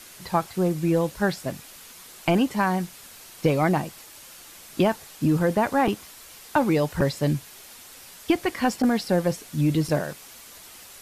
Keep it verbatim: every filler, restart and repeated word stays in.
talk to a real person. Anytime, day or night. Yep, you heard that right. A real person. Get the customer service you deserve.